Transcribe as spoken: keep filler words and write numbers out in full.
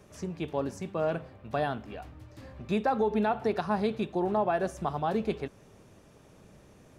Vaccine की policy पर बयान दिया। गीता गोपीनाथ ने कहा है कि कोरोना वायरस महामारी के खिलाफ